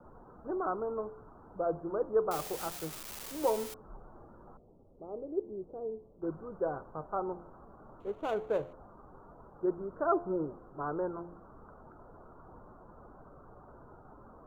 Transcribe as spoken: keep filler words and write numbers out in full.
ne maame no ba dwumadie baako ase mmom maame no di kan beduja papa no e kan sɛ de di kan hu maame no